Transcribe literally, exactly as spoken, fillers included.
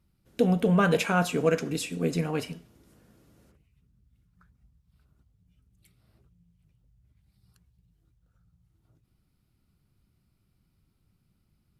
动动漫的插曲或者主题曲，我也经常会听。